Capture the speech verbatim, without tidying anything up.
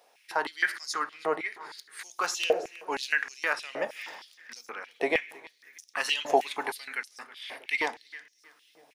सारी वेव कहाँ से ओरिजिनेट हो रही है, फोकस से ओरिजिनेट हो रही है, ऐसा हमें लग रहा है। ठीक है, ऐसे ही हम फोकस को डिफाइन करते हैं। ठीक है,